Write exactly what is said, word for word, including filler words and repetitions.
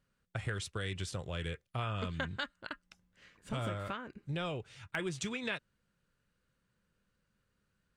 a hairspray. Just don't light it. Um, Sounds uh, like fun. No, I was doing that.